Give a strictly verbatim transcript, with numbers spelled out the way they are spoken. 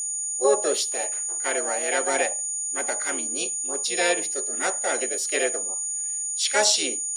王として彼は選ばれ、また神に用いられる人となったわけですけれども、しかし